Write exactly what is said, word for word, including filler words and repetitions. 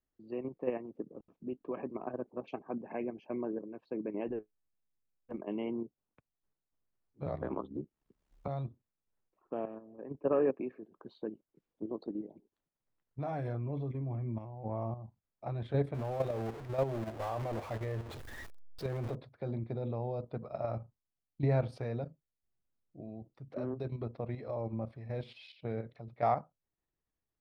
ازاي ان انت يعني تبقى في بيت واحد مع اهلك متعرفش عن حد حاجه، مش همك غير نفسك، بني ادم اناني. فعلا. فاهم قصدي؟ فعلا. فانت رايك ايه في القصه دي، في النقطه دي يعني؟ لا، هي النقطة دي مهمة. هو أنا شايف إن هو لو لو عملوا حاجات زي ما أنت بتتكلم كده، اللي هو تبقى ليها رسالة مم. وبتتقدم بطريقة ما فيهاش كلكعة،